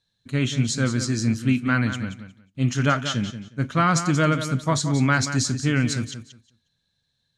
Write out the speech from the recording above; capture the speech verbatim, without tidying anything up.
Communication services in fleet management. Introduction. The class develops the possible mass disappearance of